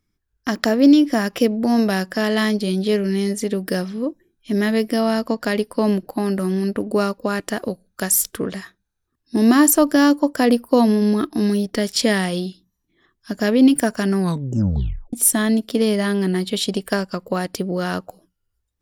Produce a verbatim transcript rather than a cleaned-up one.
Akabinika ak'ebbumba aka langi enjeru n'enzirugavu emabega waako kaliko omukondo omuntu gw'akwata okukasitula. Mu maaso gaako kaliko omumwa omuyita caayi. Akabinika kano waggulu kisaanikira era nga nakyo kiriko akakwatibwako.